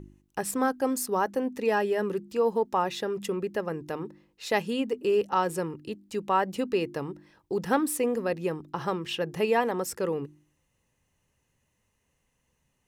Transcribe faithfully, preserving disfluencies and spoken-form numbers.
अस्माकं स्वातन्त्र्याय मृत्योः पाशं चुम्बितवन्तं शहीद ए आज़म् इत्युपाध्युपेतं उधम् सिङ्ग् वर्यम् अहं श्रद्धया नमस्करोमि।